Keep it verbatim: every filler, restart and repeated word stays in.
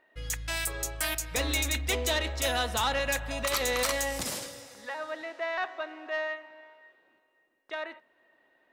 गली विच चर्च हजार रख दे लेवल दे बंदे चर्च